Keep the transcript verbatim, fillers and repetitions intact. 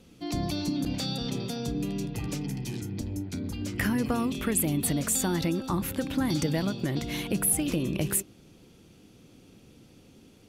Cobalt presents an exciting off-the-plan development exceeding expectations.